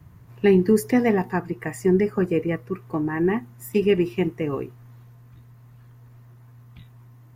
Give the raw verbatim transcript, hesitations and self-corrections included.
La industria de la fabricación de joyería turcomana sigue vigente hoy.